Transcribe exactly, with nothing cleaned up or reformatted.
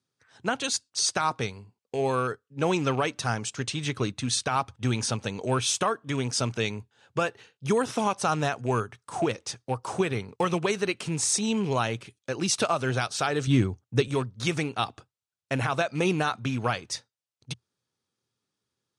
Not just stopping or knowing the right time strategically to stop doing something or start doing something, but your thoughts on that word, quit or quitting, or the way that it can seem like, at least to others outside of you, that you're giving up and how that may not be right.